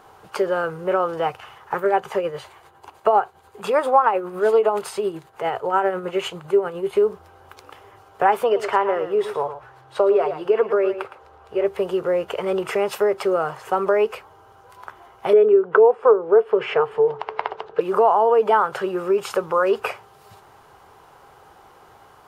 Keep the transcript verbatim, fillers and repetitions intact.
to the middle of the deck. I forgot to tell you this. But here's one I really don't see that a lot of magicians do on YouTube. But I think it's kind of useful. So yeah, you get a break, you get a pinky break, and then you transfer it to a thumb break. And then you go for a riffle shuffle. But you go all the way down until you reach the break.